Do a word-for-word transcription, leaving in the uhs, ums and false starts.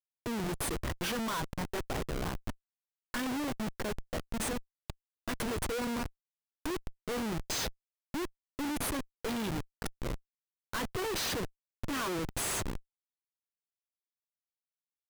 улице жеманно добавила: «А я никогда не ответила она: «Тут Элиш, тут улица Элиш, а дальше Галакси».